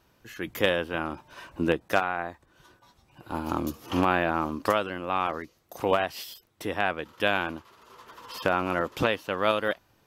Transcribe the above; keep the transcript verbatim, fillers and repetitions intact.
Because uh, the guy, um, my um, brother-in-law requests to have it done. So I'm going to replace the rotor.